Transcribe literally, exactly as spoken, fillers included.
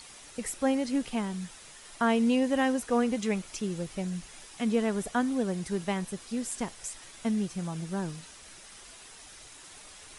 Explain it who can. I knew that I was going to drink tea with him, and yet I was unwilling to advance a few steps and meet him on the road.